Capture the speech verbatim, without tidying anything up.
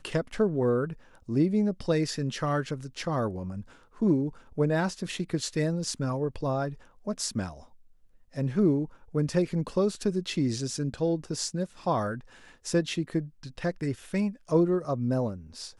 kept her word, leaving the place in charge of the charwoman, who, when asked if she could stand the smell, replied, "What smell?" and who, when taken close to the cheeses and told to sniff hard, said she could detect a faint odor of melons.